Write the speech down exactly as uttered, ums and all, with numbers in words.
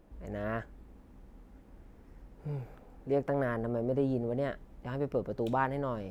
ไอ้นะเรียกตั้งนานทำไมไม่ได้ยินวะเนี่ยอยากให้ไปเปิดประตูบ้านให้หน่อย